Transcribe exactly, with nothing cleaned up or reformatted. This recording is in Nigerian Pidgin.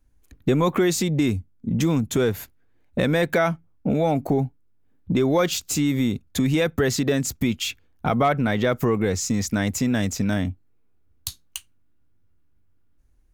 Democracy Day, June twelfth. Emeka Nwonko dey watch T V to hear president speech about Naija progress since nineteen ninety-nine.